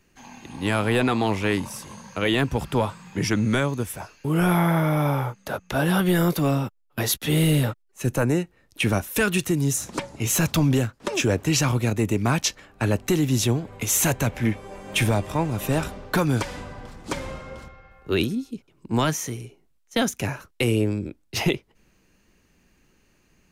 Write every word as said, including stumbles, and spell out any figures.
Il n'y a rien à manger ici. Rien pour toi, mais je meurs de faim. Oula, t'as pas l'air bien, toi. Respire. Cette année, tu vas faire du tennis. Et ça tombe bien. Tu as déjà regardé des matchs à la télévision et ça t'a plu. Tu vas apprendre à faire comme eux. Oui, moi c'est... c'est Oscar. Et...